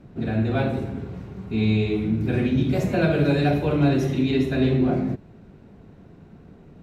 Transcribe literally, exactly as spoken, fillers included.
Gran debate. Eh, ¿Reivindica esta la verdadera forma de escribir esta lengua?